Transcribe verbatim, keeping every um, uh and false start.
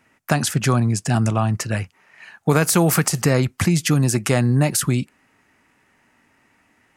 Thanks for joining us down the line today. Well, that's all for today. Please join us again next week.